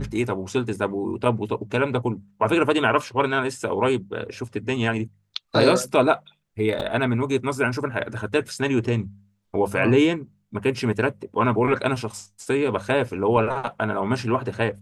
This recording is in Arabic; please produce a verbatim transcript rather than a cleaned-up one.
ايه، طب وصلت ازاي، طب طب طب والكلام ده كله. وعلى فكره فادي ما يعرفش حوار ان انا لسه قريب شفت الدنيا يعني دي. فيا ايوه. اسطى لا، هي انا من وجهه نظري انا شوف انا دخلتها في سيناريو تاني. هو اه. فعليا ما كانش مترتب، وانا بقول لك انا شخصيه بخاف، اللي هو لا انا لو ماشي لوحدي خايف.